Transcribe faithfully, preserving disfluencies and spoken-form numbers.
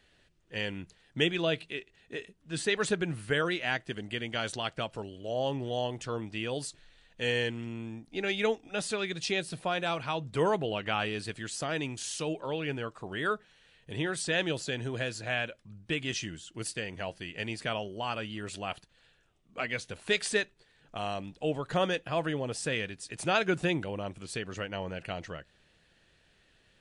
And maybe like it, it, the Sabres have been very active in getting guys locked up for long, long-term deals. And, you know, you don't necessarily get a chance to find out how durable a guy is if you're signing so early in their career. And here's Samuelsson, who has had big issues with staying healthy, and he's got a lot of years left, I guess, to fix it, um, overcome it, however you want to say it. It's it's not a good thing going on for the Sabres right now in that contract.